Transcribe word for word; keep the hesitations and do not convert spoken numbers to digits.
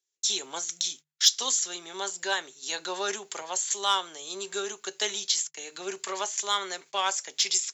Какие мозги? Что своими мозгами? Я говорю православная, я не говорю католическая, я говорю православная Пасха через